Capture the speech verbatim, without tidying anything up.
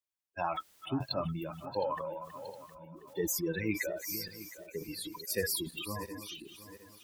per tuta mia coro, desiregas, che vi successu trovos.